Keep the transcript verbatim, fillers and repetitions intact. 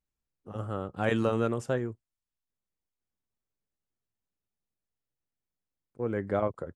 Aham. A Irlanda não saiu. Pô, legal, cara.